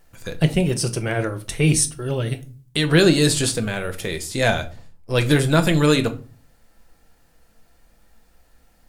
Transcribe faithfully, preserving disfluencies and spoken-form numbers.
with it. I think it's just a matter of taste, really. It really is just a matter of taste, yeah. Like, there's nothing really to